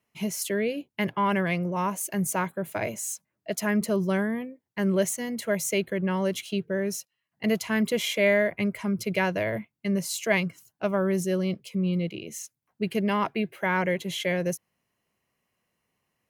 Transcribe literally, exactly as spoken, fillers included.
history and honoring loss and sacrifice, a time to learn and listen to our sacred knowledge keepers, and a time to share and come together in the strength of our resilient communities. We could not be prouder to share this